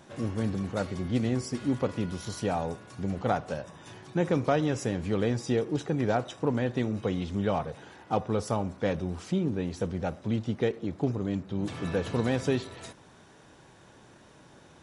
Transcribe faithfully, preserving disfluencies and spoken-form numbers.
o Movimento Democrático Guinense e o Partido Social Democrata. Na campanha Sem Violência, os candidatos prometem um país melhor. A população pede o fim da instabilidade política e o cumprimento das promessas